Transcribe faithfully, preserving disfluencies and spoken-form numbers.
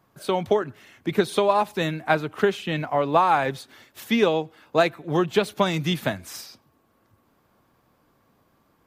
It's so important because so often as a Christian, our lives feel like we're just playing defense.